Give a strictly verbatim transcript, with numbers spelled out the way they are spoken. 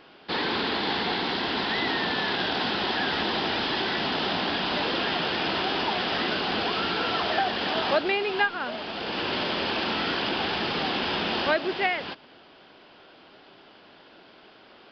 Ba't may nigla ka? Hoy, buset!